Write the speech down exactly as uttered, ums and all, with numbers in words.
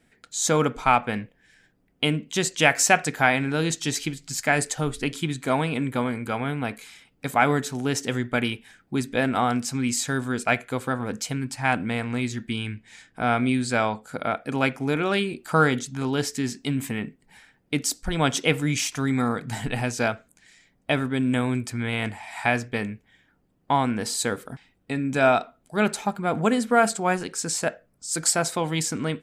Soda Poppin', and just Jacksepticeye, and the list just keeps, this guy's toast, it keeps going and going and going. Like, if I were to list everybody who has been on some of these servers, I could go forever. But Tim the Tatman, Laserbeam, uh, Muselk, uh, like literally Courage. The list is infinite. It's pretty much every streamer that has uh, ever been known to man has been on this server. And uh, we're gonna talk about what is Rust, why is it success- successful recently.